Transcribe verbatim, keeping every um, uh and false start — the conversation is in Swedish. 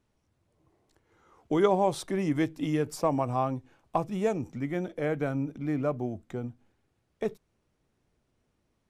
Och jag har skrivit i ett sammanhang att egentligen är den lilla boken ett